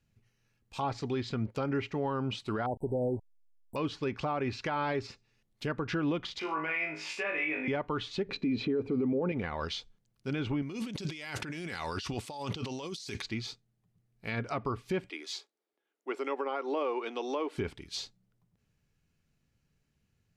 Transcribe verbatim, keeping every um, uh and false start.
Possibly some thunderstorms throughout the day. Mostly cloudy skies. Temperature looks to remain steady in the upper sixties here through the morning hours. Then as we move into the afternoon hours, we'll fall into the low sixties and upper fifties, with an overnight low in the low fifties.